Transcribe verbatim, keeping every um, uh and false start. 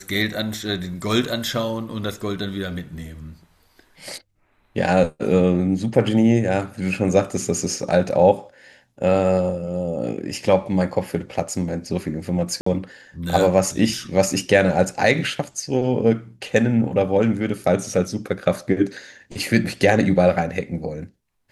Geld ansch äh, den Gold anschauen und das Gold dann wieder mitnehmen. Ja, ähm, Supergenie, ja, wie du schon sagtest, das ist halt auch. Äh, ich glaube, mein Kopf würde platzen mit so viel Information. Aber Ne? was ich, was ich gerne als Eigenschaft so äh, kennen oder wollen würde, falls es als Superkraft gilt, ich würde mich gerne überall reinhacken wollen.